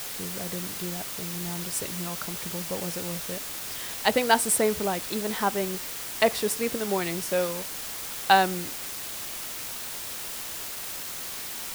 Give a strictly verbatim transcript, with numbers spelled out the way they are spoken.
because I didn't do that thing, and now I'm just sitting here all comfortable, but was it worth it? I think that's the same for like even having extra sleep in the morning. So um